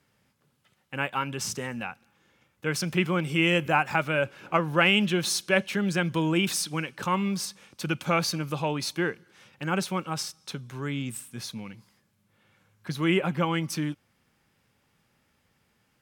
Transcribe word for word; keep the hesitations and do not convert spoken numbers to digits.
And I understand that. There are some people in here that have a, a range of spectrums and beliefs when it comes to the person of the Holy Spirit. And I just want us to breathe this morning, because we are going to